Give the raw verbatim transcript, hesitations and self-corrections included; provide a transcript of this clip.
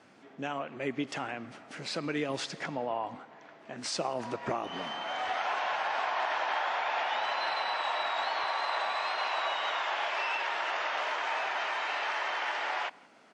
Now it may be time for somebody else to come along and solve the problem.